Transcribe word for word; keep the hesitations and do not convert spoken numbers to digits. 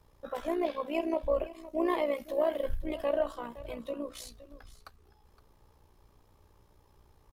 Ocupación del gobierno por una eventual República Roja en Toulouse.